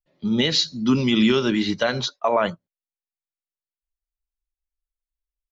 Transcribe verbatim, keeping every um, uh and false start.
Més d'un milió de visitants a l'any.